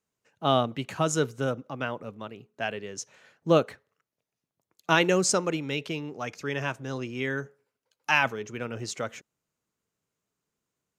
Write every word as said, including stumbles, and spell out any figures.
um, because of the amount of money that it is. Look, I know somebody making like three and a half mil a year, average. We don't know his structure.